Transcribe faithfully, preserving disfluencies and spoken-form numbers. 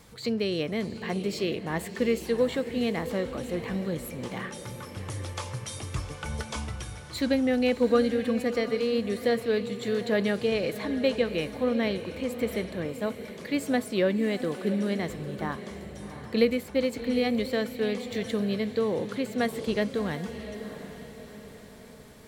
복싱데이에는 반드시 마스크를 쓰고 쇼핑에 나설 것을 당부했습니다. 수백 명의 보건의료 종사자들이 뉴사우스웨일즈주 전역의 삼백여 개 코로나십구 테스트 센터에서 크리스마스 연휴에도 근무에 나섭니다. 글래디스 페리즈 클리안 뉴사우스웨일즈 주 총리는 또 크리스마스 기간 동안